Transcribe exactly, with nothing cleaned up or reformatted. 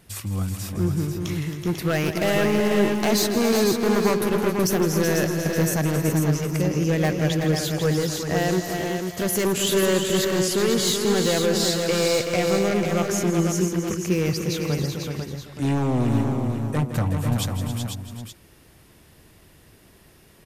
Fluente. Uhum. Muito bem. Um, acho que é uma boa altura para começarmos a, a pensar em ouvir música e olhar para as tuas escolhas. Um, trouxemos uh, três canções, uma delas é Avalon Roxy Music. Porquê esta escolha? Eu... Então, vamos lá.